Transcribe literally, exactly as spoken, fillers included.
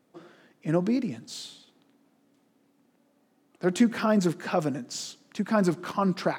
in obedience. There are two kinds of covenants, two kinds of contracts